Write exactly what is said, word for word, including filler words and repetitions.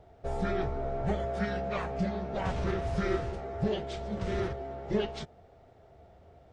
Não tem na tua P T, vou te fuder, vou te